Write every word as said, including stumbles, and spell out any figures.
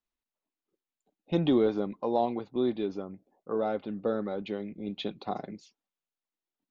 Hinduism, along with Buddhism, arrived in Burma during ancient times.